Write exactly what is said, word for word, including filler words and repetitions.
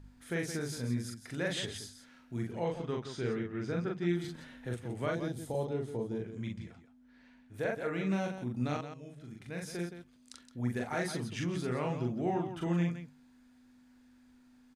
faces and his clashes with Orthodox uh, representatives have provided fodder for the media. That arena could now move to the Knesset, with the eyes of Jews around the world turning